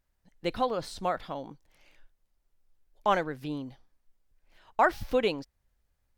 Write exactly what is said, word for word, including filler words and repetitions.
They call it a smart home on a ravine. Our footings